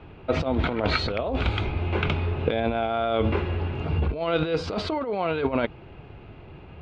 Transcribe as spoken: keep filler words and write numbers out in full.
Got something for myself. And uh, wanted this. I sort of wanted it when I